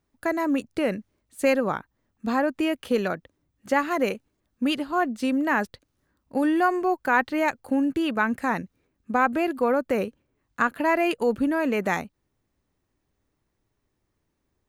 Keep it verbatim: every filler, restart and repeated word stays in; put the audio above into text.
ᱠᱟᱱᱟ ᱢᱤᱫᱴᱟᱝ ᱥᱮᱨᱣᱟ ᱵᱷᱟᱨᱚᱛᱤᱭᱚ ᱠᱷᱮᱞᱚᱸᱰ ᱡᱟᱦᱟᱸᱨᱮ ᱢᱤᱫᱦᱚᱲ ᱡᱤᱢᱱᱟᱥᱴ ᱩᱞᱞᱚᱢᱵᱚ ᱠᱟᱴᱷ ᱨᱮᱭᱟᱜ ᱠᱷᱩᱱᱴᱤ ᱵᱟᱝᱠᱷᱟᱱ ᱵᱟᱵᱮᱨ ᱜᱚᱲᱚᱛᱮ ᱟᱠᱷᱲᱟ ᱨᱮᱭ ᱚᱵᱷᱤᱱᱚᱭ ᱞᱮᱫᱟᱭ ᱾